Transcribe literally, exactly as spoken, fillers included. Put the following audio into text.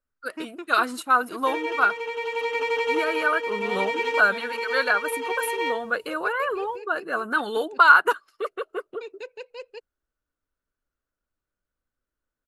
Então, a gente fala de lomba. E aí ela: "Lomba?" Minha amiga me olhava assim: "Como assim lomba?" Eu: "É, lomba." Ela: "Não, lombada."